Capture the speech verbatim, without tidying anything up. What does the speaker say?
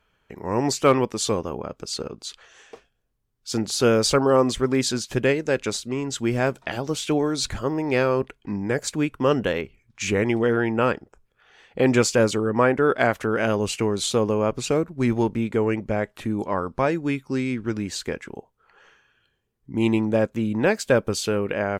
We're almost done with the solo episodes. Since uh, Cimarron's releases today, that just means we have Alastor's coming out next week Monday, January ninth. And just as a reminder, after Alastor's solo episode, we will be going back to our bi-weekly release schedule. Meaning that the next episode after